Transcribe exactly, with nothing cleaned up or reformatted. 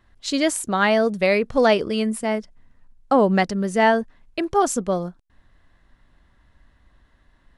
She just smiled very politely and said, "Oh, mademoiselle, impossible."